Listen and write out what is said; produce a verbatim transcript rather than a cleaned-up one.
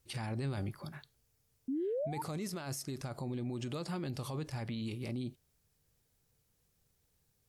کرده و میکنن. مکانیزم اصلی تکامل موجودات هم انتخاب طبیعیه، یعنی